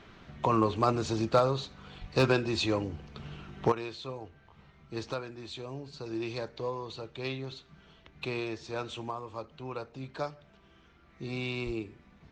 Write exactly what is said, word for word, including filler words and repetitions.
con los más necesitados es bendición. Por eso esta bendición se dirige a todos aquellos que se han sumado factura tica y